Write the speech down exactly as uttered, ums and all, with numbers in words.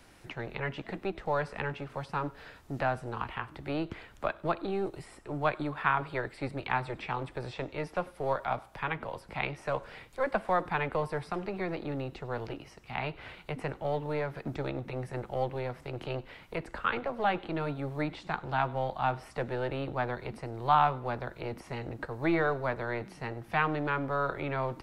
energy. Could be Taurus energy for some, does not have to be. But what you what you have here, excuse me, as your challenge position is the Four of Pentacles. Okay, so here with the Four of Pentacles, there's something here that you need to release. Okay, it's an old way of doing things, an old way of thinking. It's kind of like, you know, you reach that level of stability, whether it's in love, whether it's in career, whether it's in family member, you know,